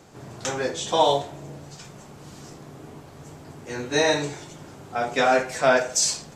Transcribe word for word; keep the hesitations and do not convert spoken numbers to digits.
of an inch tall. And then I've got to cut